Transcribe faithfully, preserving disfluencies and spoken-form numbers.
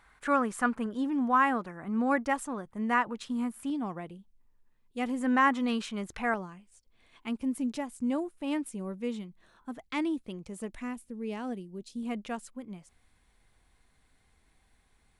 surely something even wilder and more desolate than that which he has seen already. Yet his imagination is paralyzed, and can suggest no fancy or vision of anything to surpass the reality which he had just witnessed.